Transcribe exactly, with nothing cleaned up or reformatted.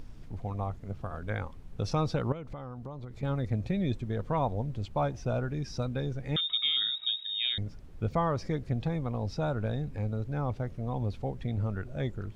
before knocking the fire down. The Sunset Road fire in Brunswick County continues to be a problem despite Saturdays, Sundays, and the fire escaped containment on Saturday and is now affecting almost fourteen hundred acres.